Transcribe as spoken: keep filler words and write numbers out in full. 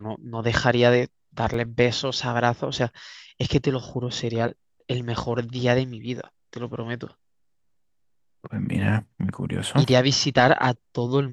no, no dejaría de darles besos, abrazos. O sea, es que te lo juro, sería el mejor día de mi vida, te lo prometo. Pues mira, muy curioso. Iría a visitar a todo el